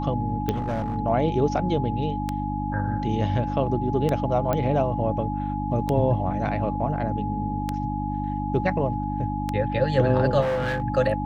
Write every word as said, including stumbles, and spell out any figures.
không kiểu như là nói yếu sẵn như mình ấy, À, thì không tôi tôi nghĩ là không dám nói như thế đâu. Hồi mà hồi cô hỏi lại, hồi khó lại là mình cứng ngắc luôn. kiểu kiểu giờ mình hỏi Cô cô cô đẹp